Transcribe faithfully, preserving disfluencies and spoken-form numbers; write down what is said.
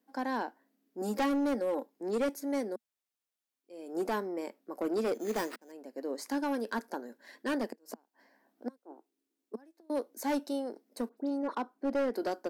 からに段目のに列目の、えー、に段目。まあ、これ 2, 2段しかないんだけど、下側にあったのよ。なんだけどさ、なんか、割と最近直近のアップデートだった